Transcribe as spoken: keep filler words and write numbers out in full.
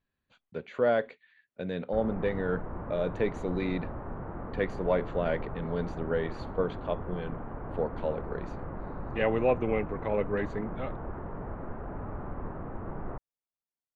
the track, and then Allmendinger uh, takes the lead, takes the white flag, and wins the race. First Cup win for Kaulig Racing. Yeah, we love the win for Kaulig Racing. Uh,